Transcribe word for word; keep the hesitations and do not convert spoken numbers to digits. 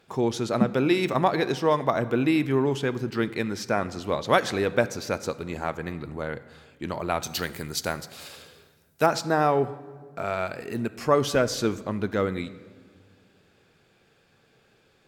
courses, and I believe, I might get this wrong, but I believe you're also able to drink in the stands as well. So actually a better setup than you have in England, where you're not allowed to drink in the stands. That's now uh, in the process of undergoing a